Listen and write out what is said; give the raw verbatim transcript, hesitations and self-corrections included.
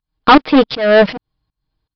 I'll take care of him.